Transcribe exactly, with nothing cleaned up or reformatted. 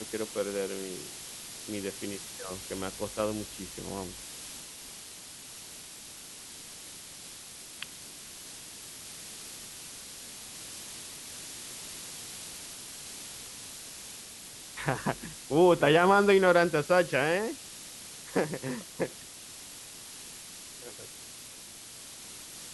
No quiero perder mi, mi definición, que me ha costado muchísimo, vamos. Uh, está llamando ignorante a Sacha, ¿eh?